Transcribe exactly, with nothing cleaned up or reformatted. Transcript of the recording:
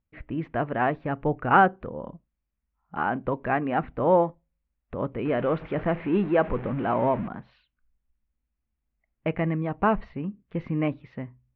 χτεί στα βράχια από κάτω. Αν το κάνει αυτό, τότε η αρρώστια θα φύγει από τον λαό μας». Έκανε μια παύση και συνέχισε.